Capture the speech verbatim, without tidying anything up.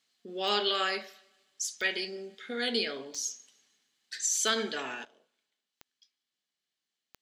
wildlife spreading perennials, sundial.